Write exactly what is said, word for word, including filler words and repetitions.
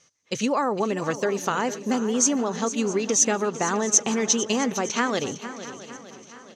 If you are a woman over thirty-five, magnesium will help you rediscover balance, energy, and vitality.